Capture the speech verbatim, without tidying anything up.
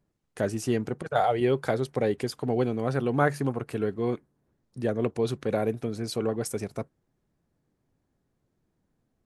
Casi siempre, pues ha habido casos por ahí que es como, bueno, no va a ser lo máximo porque luego ya no lo puedo superar, entonces solo hago hasta cierta...